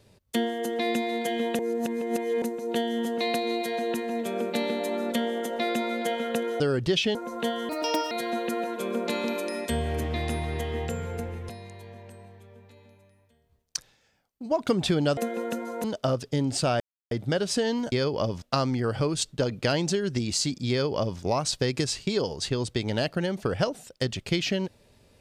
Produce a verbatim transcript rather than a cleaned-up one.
Their addition. Welcome to another of Inside Medicine. Of I'm your host, Doug Geinzer, the C E O of Las Vegas Heals. Heals being an acronym for Health, Education,